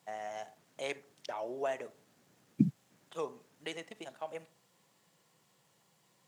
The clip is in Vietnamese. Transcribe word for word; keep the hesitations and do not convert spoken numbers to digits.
À, em đậu qua được. Thường đi thi tiếp viên hàng không em